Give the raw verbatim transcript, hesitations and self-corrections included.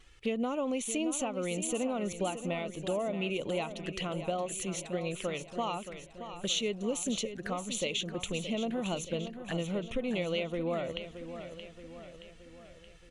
He had not only seen Savareen sitting on his black mare at the door immediately after the town bell ceased ringing for eight o'clock, but she had listened to the conversation between him and her husband and had heard pretty nearly every word.